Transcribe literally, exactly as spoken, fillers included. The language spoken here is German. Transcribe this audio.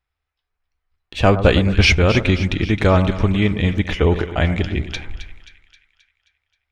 Ich habe bei Ihnen Beschwerde gegen die illegalen Deponien in Wicklow eingelegt.